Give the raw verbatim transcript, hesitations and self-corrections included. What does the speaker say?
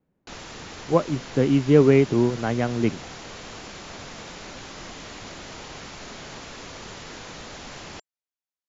What is the easier way to Nanyang Link?